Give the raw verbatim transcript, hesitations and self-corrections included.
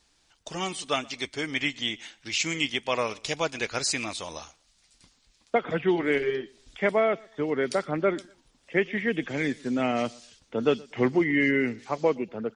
쿠란 수단 지게 페미리기 리슈니기 바라 개바딘데 가르치나 소라 딱 가지고래 개바 저래 딱 한달 개추슈디 가르치나 단다 돌부 학바도 단다